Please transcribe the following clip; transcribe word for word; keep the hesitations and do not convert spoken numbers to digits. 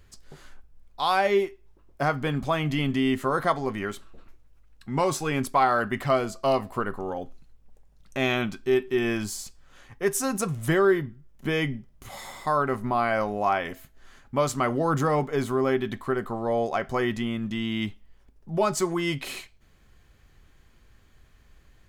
I have been playing D and D for a couple of years, mostly inspired because of Critical Role. And it is, it's, it's a very big part of my life. Most of my wardrobe is related to Critical Role. I play D and D once a week,